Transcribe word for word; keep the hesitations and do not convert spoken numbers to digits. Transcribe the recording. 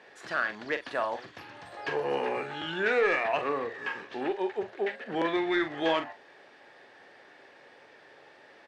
It's time, Ripto. Oh, yeah. What do we want?